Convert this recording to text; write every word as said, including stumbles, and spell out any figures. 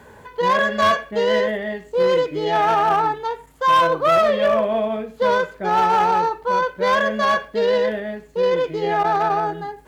Тернати сидя над Савгою, сьоска попернати сидя над